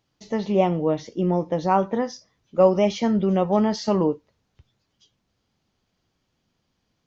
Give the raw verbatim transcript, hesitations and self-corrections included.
Aquestes llengües i moltes altres gaudeixen d'una bona salut.